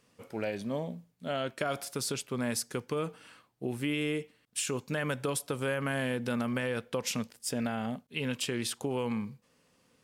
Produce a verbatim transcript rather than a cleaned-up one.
полезно. Картата също не е скъпа. Ови, ще отнеме доста време да намеря точната цена, иначе рискувам